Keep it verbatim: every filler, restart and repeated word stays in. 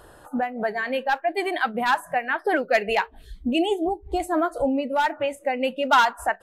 Band बजाने का प्रतिदिन अभ्यास करना शुरू कर दिया। गिनीज बुक के समक्ष उम्मीदवार पेश करने के बाद